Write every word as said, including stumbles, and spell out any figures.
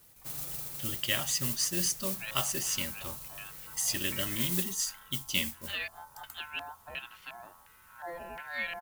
El que hace un cesto hace ciento, si le da mimbres y tiempo.